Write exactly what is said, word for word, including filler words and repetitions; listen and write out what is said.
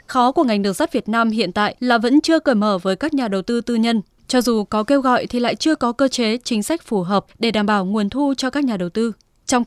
Khó của ngành đường sắt Việt Nam hiện tại là vẫn chưa cởi mở với các nhà đầu tư tư nhân. Cho dù có kêu gọi thì lại chưa có cơ chế, chính sách phù hợp để đảm bảo nguồn thu cho các nhà đầu tư. Trong